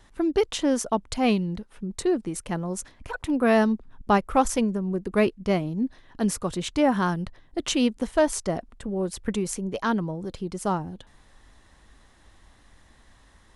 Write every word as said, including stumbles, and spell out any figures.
From bitches obtained from two of these kennels, Captain Graham, by crossing them with the Great Dane and Scottish Deerhound, achieved the first step towards producing the animal that he desired.